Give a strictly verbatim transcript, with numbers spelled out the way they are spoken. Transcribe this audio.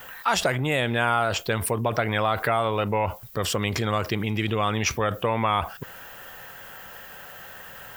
Až tak nie, mňa až ten fotbal tak nelákal, lebo prv som inklinoval k tým individuálnym športom a